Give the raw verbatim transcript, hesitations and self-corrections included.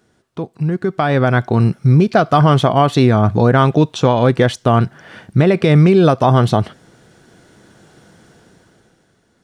Nykypäivänä, kun mitä tahansa asiaa voidaan kutsua oikeastaan melkein millä tahansa